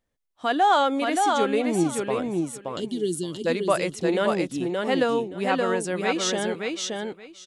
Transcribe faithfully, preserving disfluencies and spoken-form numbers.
حالا میرسی جلوی میزبان. میزبان. داری با اطمینان میگی Hello, we have a reservation.